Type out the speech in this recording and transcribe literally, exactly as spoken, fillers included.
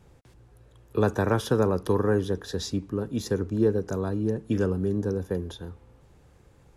La terrassa de la torre és accessible i servia de talaia i d'element de defensa.